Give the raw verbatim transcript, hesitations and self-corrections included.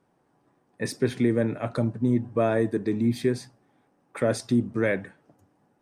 especially when accompanied by the delicious, crusty bread.